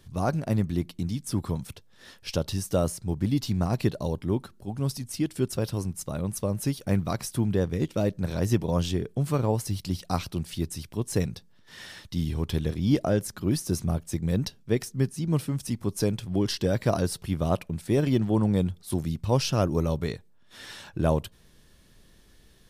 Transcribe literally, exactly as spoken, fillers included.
wagen einen Blick in die Zukunft. Statistas Mobility Market Outlook prognostiziert für zweitausendzweiundzwanzig ein Wachstum der weltweiten Reisebranche um voraussichtlich achtundvierzig Prozent. Die Hotellerie als größtes Marktsegment wächst mit siebenundfünfzig Prozent wohl stärker als Privat- und Ferienwohnungen sowie Pauschalurlaube. Laut